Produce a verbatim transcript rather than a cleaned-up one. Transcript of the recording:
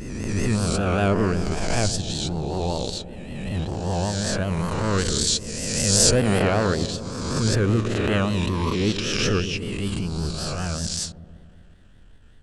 So look down into the church eating with violence.